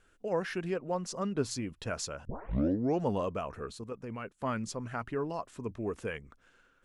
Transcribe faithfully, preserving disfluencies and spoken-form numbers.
Or should he at once undeceive Tessa, rule Romola about her so that they might find some happier lot for the poor thing?